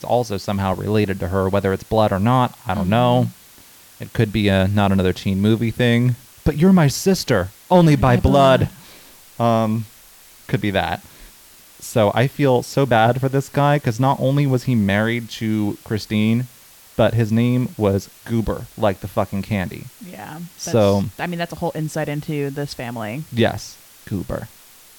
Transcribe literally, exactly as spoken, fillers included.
also somehow related to her, whether it's blood or not. I don't mm-hmm. know. It could be a not another teen movie thing. But you're my sister, only by blood. blood. Um, could be that. So I feel so bad for this guy because not only was he married to Christine, but his name was Goober, like the fucking candy. Yeah. So I mean, that's a whole insight into this family. Yes, Goober.